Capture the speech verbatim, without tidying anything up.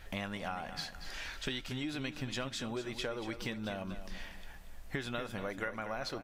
and the eyes. So you can use them in conjunction with each other. We can, um, here's another thing, right? Grab my lasso.